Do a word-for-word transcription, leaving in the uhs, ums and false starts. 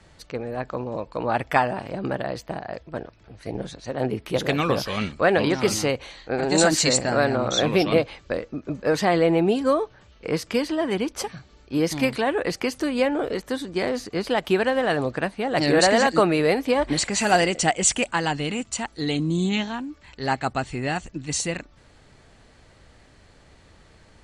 Es que me da como, como arcada llamar a esta... Bueno, en fin, no sé, serán de izquierda. Es que no pero, lo son. Bueno, no, yo qué no. sé. No, no sé, chista, bueno, no, en fin. Eh, o sea, el enemigo es que es la derecha. Y es que, mm. claro, es que esto ya no, esto ya es, es la quiebra de la democracia, la quiebra es de la es, convivencia. No es que es a la derecha, es que a la derecha le niegan la capacidad de ser